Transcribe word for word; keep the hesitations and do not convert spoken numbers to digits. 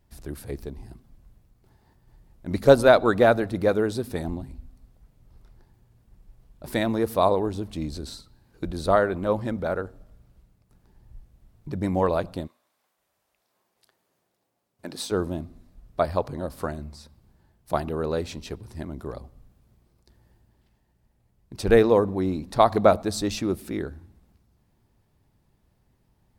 through faith in Him. And because of that, we're gathered together as a family, a family of followers of Jesus who desire to know Him better, to be more like Him, and to serve Him by helping our friends find a relationship with Him and grow. And today, Lord, we talk about this issue of fear.